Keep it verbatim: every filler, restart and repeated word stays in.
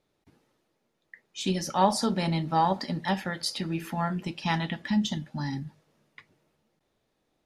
She has also been involved in efforts to reform the Canada Pension Plan.